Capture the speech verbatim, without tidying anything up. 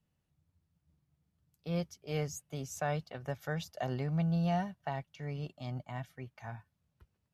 It is the site of the first aluminium factory in Africa.